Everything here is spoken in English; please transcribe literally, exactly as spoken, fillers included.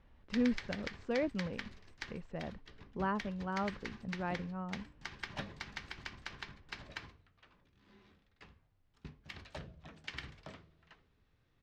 "Do so, certainly," they said, laughing loudly and riding on.